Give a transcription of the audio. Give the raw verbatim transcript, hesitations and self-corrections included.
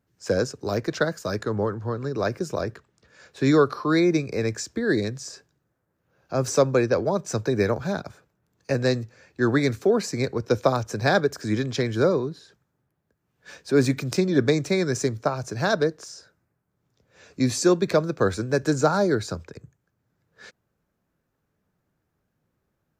says like attracts like, or more importantly, like is like. So you are creating an experience of somebody that wants something they don't have. And then you're reinforcing it with the thoughts and habits because you didn't change those. So as you continue to maintain the same thoughts and habits, you still become the person that desires something.